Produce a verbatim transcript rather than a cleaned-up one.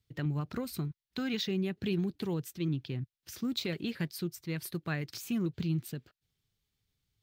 этому вопросу, то решение примут родственники. В случае их отсутствия вступает в силу принцип